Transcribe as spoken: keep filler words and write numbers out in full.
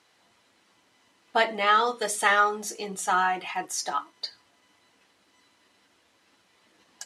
But now the sounds inside had stopped.